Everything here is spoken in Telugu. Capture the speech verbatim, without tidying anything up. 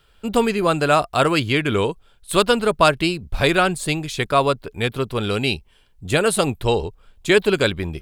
పంతొమ్మిది వందల అరవై ఏడులో స్వతంత్ర పార్టీ భైరాన్ సింగ్ షెకావత్ నేతృత్వంలోని జనసంఘ్తో చేతులు కలిపింది.